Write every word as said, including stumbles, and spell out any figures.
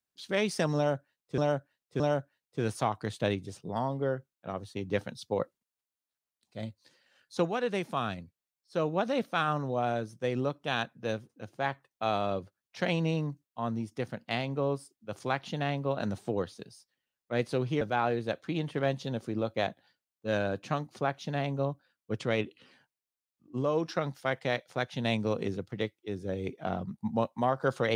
It's very similar to, to, to the soccer study, just longer and obviously a different sport. Okay. So what did they find? So what they found was they looked at the effect of training on these different angles, the flexion angle and the forces, right? So here are the values at pre-intervention. If we look at the trunk flexion angle, which right, low trunk flexion angle is a predict is a um, marker for